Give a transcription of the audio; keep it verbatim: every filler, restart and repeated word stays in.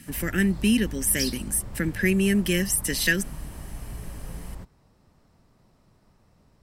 For unbeatable savings, from premium gifts to show